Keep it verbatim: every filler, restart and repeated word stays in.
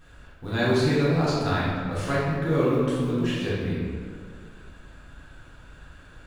When I was here the last time, a frightened girl looked from the bushes at me.